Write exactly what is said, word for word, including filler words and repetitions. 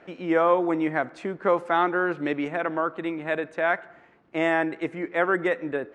C E O when you have two co-founders, maybe head of marketing, head of tech. And if you ever get into